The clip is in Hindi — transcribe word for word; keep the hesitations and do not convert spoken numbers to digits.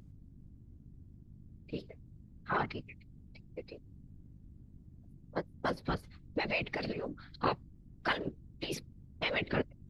ठीक है, हाँ ठीक है ठीक है ठीक। बस बस बस मैं वेट कर रही हूँ, आप कल प्लीज पेमेंट कर